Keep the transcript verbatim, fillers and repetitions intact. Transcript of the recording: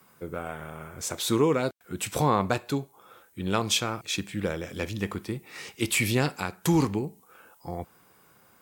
bah, Sapsolo, là, tu prends un bateau, une lancha, je sais plus, la, la, la ville d'à côté, et tu viens à Turbo, en